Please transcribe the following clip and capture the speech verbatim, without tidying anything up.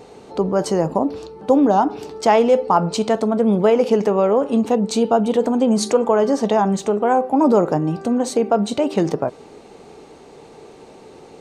তো বলছে দেখো তোমরা চাইলে পাবজিটা তোমাদের মোবাইলে খেলতে পারো, ইনফ্যাক্ট যে পাবজিটা তোমাদের ইনস্টল করা আছে সেটা আনইনস্টল করার কোনো দরকার নেই, তোমরা সেই পাবজিটাই খেলতে পারো।